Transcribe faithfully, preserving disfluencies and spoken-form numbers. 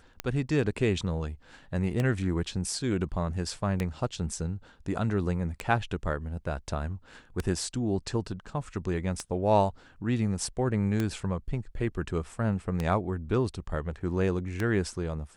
but he did occasionally, and the interview which ensued upon his finding Hutchinson, the underling in the cash department at that time, with his stool tilted comfortably against the wall, reading the sporting news from a pink paper to a friend from the outward bills department who lay luxuriously on the